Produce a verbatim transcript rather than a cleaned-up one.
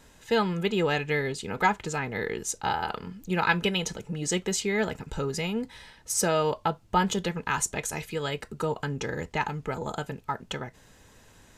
film, video editors, you know, graphic designers. Um, you know, I'm getting into like music this year, like composing. So a bunch of different aspects I feel like go under that umbrella of an art director.